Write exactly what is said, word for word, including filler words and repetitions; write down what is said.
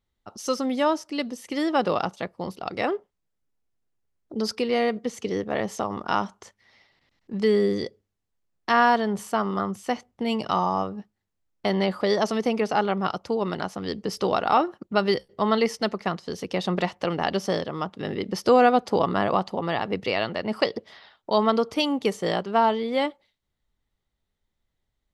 Så som jag skulle beskriva då attraktionslagen, då skulle jag beskriva det som att vi är en sammansättning av energi. Alltså om vi tänker oss alla de här atomerna som vi består av. Vad vi, om man lyssnar på kvantfysiker som berättar om det här, då säger de att vi består av atomer och atomer är vibrerande energi. Och om man då tänker sig att varje